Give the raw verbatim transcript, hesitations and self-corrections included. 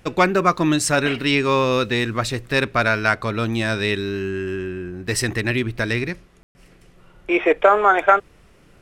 ¿Cuándo va a comenzar el riego del Ballester para la colonia del de Centenario y Vista Alegre? Y se están manejando